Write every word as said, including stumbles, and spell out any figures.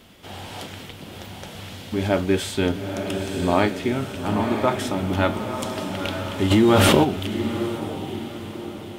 We have this uh, light here, and on the back side we have a U F O.